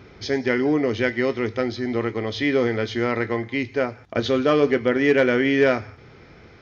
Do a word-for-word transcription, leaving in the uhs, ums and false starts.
presente algunos, ya que otros están siendo reconocidos en la ciudad de Reconquista, al soldado que perdiera la vida